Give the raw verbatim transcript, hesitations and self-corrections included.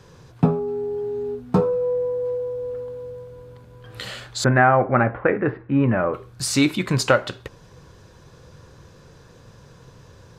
So now when I play this E note, see if you can start to